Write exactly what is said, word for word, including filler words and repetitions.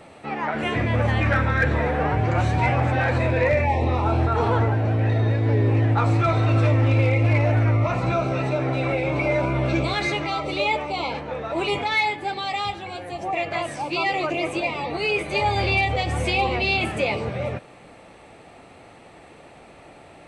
Наша котлетка улетает замораживаться в стратосферу, друзья. Мы сделали это все вместе.